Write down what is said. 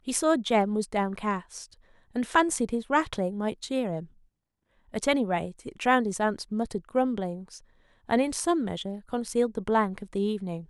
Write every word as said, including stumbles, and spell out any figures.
He saw Jem was downcast, and fancied his rattling might cheer him. At any rate, it drowned his aunt's muttered grumblings, and in some measure concealed the blank of the evening.